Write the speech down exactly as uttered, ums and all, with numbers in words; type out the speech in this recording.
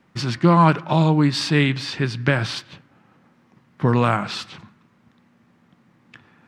He says, God always saves his best for last.